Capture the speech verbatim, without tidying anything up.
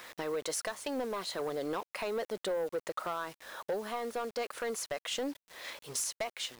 They were discussing the matter when a knock came at the door with the cry, "All hands on deck for inspection." Inspection?